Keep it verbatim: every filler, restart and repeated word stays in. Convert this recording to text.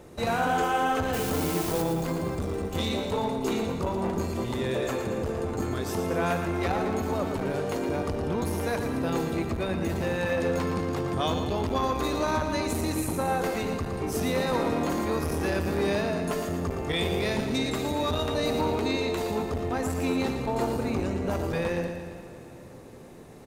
Ai, que bom, que bom, que bom que é uma estrada de água branca no sertão de Canidé. Automóvel lá nem se sabe se é homem ou se é mulher. Quem é rico anda em burrico, mas quem é pobre anda a pé.